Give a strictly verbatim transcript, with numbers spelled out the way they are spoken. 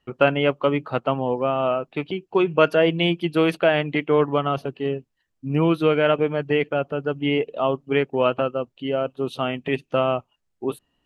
पता नहीं अब कभी खत्म होगा, क्योंकि कोई बचा ही नहीं कि जो इसका एंटीडोट बना सके। न्यूज वगैरह पे मैं देख रहा था जब ये आउटब्रेक हुआ था तब कि यार जो साइंटिस्ट था